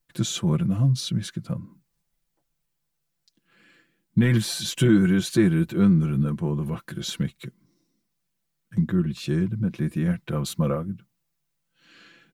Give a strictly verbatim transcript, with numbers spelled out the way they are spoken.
til sårene hans, visket han. Nils Sture stirret undrende på det vakre smykket. En gullkjede med et lite hjerte av smaragd.